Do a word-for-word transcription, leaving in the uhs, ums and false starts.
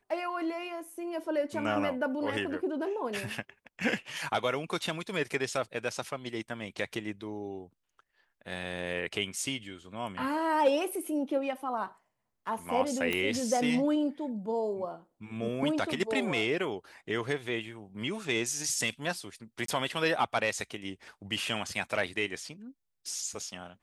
Aí eu olhei assim, eu falei, eu tinha mais Não, medo não. da boneca do Horrível. que do demônio. Agora, um que eu tinha muito medo, que é dessa, é dessa família aí também, que é aquele do. É, que é Insidious, o nome? Ah, esse sim que eu ia falar. A série do Nossa, Insidious é esse. muito boa. Muito. Muito Aquele boa. primeiro eu revejo mil vezes e sempre me assusta. Principalmente quando ele aparece aquele, o bichão assim atrás dele, assim. Nossa senhora.